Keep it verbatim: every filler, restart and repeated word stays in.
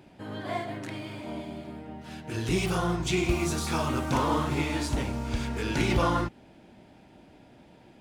Believe on Jesus, call upon his name. Believe on